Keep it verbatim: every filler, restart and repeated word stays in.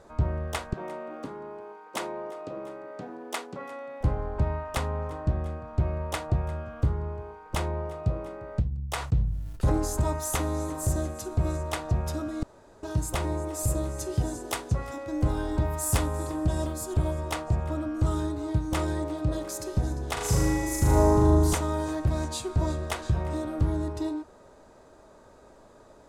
Please stop saying it's said to me. Tell me the last thing you said to you. I've been lying if it's something that matters at all. When I'm lying here, lying here next to you. I'm sorry I got you up, and I really didn't.